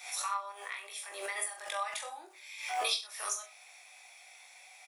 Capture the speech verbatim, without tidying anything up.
Frauen eigentlich von immenser Bedeutung, nicht nur für unsere